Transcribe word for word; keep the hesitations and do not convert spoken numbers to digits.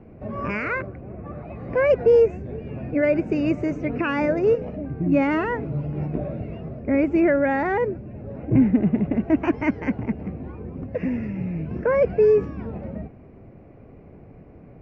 Ah, Kylie, you ready to see your sister Kylie? Yeah? You ready to see her run? Kylie.